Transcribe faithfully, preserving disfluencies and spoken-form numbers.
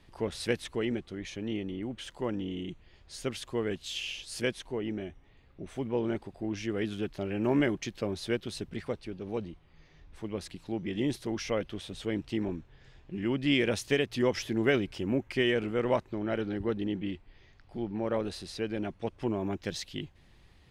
Ko svetsko ime, to više nije ni upsko, ni srpsko, već svetsko ime u fudbalu, neko ko uživa izuzetan renome, u čitavom svetu se prihvatio da vodi fudbalski klub Jedinstvo, ušao je tu sa svojim timom ljudi, rasteretio opštinu velike muke, jer verovatno u narednoj godini bi klub morao da se svede na potpuno amaterski